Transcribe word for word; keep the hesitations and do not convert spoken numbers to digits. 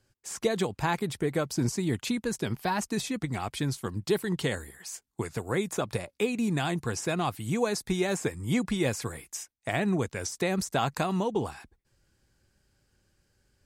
Schedule package pickups and see your cheapest and fastest shipping options from different carriers, with rates up to eighty-nine percent off U S P S and U P S rates, and with the Stamps dot com mobile app.